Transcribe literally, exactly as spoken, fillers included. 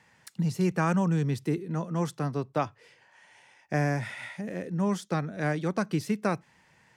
niin siitä anonyymisti no, nostan, tota, äh, nostan äh, jotakin sitaattia.